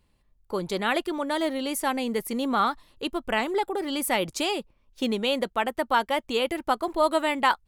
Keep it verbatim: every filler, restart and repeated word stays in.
கொஞ்ச நாளைக்கு முன்னால ரிலீஸ் ஆன இந்த சினிமா இப்ப பிரைம்ல கூட ரிலீஸ் ஆயிடுச்சே, இனிமே இந்த படத்த பாக்க தியேட்டர் பக்கம் போக வேண்டாம்.